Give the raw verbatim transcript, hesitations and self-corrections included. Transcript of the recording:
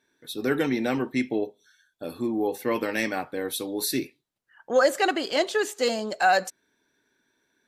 So there are going to be a number of people uh, who will throw their name out there. So we'll see. Well, it's going to be interesting uh,